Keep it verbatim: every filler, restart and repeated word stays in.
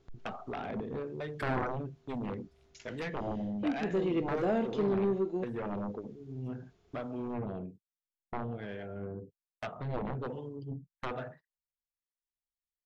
tập lại để lấy con, nhưng mà cảm giác là đã potrei rimandare che una nuova bây giờ là cũng ba mươi rồi, xong rồi tập cái gì nó cũng sao ta